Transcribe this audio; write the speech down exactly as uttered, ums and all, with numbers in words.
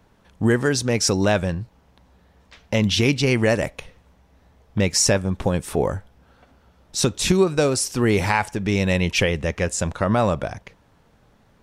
Rivers makes eleven, and J J Redick makes seven point four. So two of those three have to be in any trade that gets them Carmelo back.